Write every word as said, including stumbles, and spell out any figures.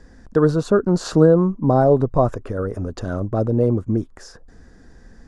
There was a certain slim, mild apothecary in the town by the name of Meeks.